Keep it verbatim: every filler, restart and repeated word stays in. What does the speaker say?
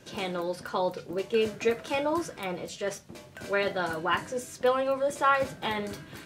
candles called Wicked Drip Candles, and it's just where the wax is spilling over the sides, and